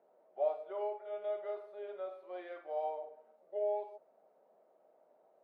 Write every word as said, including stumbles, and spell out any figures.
возлюбленного Сына Своего, Господа.